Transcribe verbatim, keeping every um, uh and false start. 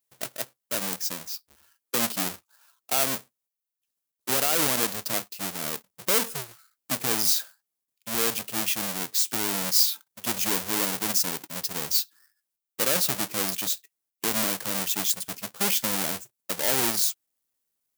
That makes sense. Thank you. Um, what I wanted to talk to you about, both because your education, your experience gives you a whole lot of insight into this, but also because just in my conversations with you personally, I've, I've always